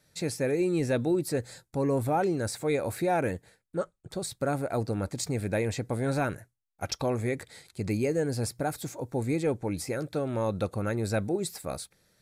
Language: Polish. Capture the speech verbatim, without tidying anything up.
seryjni zabójcy polowali na swoje ofiary, no to sprawy automatycznie wydają się powiązane. Aczkolwiek, kiedy jeden ze sprawców opowiedział policjantom o dokonaniu zabójstwa,